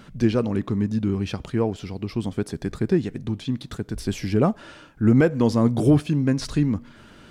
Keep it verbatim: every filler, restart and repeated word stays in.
Déjà dans les comédies de Richard Pryor ou ce genre de choses, en fait, c'était traité. Il y avait d'autres films qui traitaient de ces sujets-là. Le mettre dans un gros film mainstream